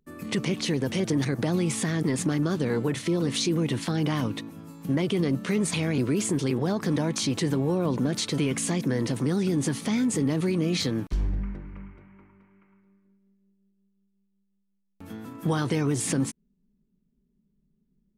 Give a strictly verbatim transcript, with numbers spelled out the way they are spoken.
To picture the pit in her belly sadness my mother would feel if she were to find out. Meghan and Prince Harry recently welcomed Archie to the world, much to the excitement of millions of fans in every nation. While there was some